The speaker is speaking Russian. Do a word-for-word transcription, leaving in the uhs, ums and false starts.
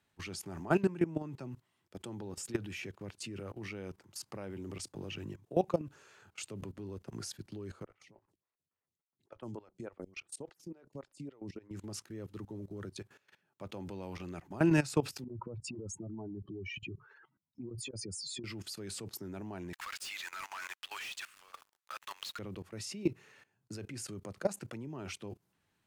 уже с нормальным ремонтом. Потом была следующая квартира уже там, с правильным расположением окон, чтобы было там и светло, и хорошо. Потом была первая уже собственная квартира, уже не в Москве, а в другом городе. Потом была уже нормальная собственная квартира с нормальной площадью. И вот сейчас я сижу в своей собственной нормальной квартире, нормальной площади в одном из городов России, записываю подкасты, понимаю, что